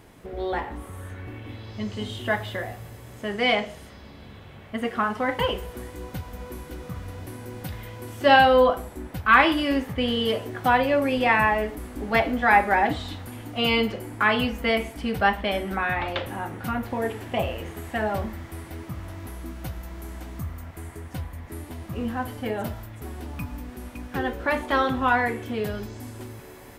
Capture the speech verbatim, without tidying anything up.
less and to structure it. So this is a contour face. So I use the Claudio Riaz Wet and Dry Brush, and I use this to buff in my um, contoured face. So you have to kind of press down hard to